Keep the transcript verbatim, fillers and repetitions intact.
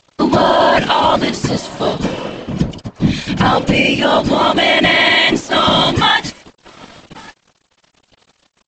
what all this is for. I'll be your woman and so much